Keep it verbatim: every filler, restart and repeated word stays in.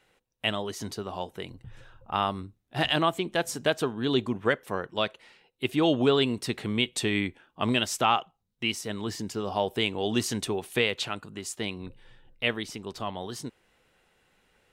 and I'll listen to the whole thing. Um, and I think that's that's a really good rep for it. Like, if you're willing to commit to, I'm going to start this and listen to the whole thing, or listen to a fair chunk of this thing every single time I listen,